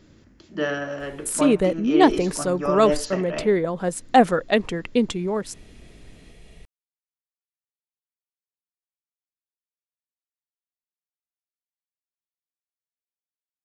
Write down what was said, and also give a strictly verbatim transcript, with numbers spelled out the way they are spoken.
The the See that pointing is nothing so on your left gross or side, right? material has ever entered into your s-